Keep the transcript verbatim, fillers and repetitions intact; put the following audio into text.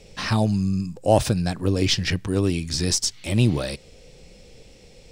how often that relationship really exists anyway.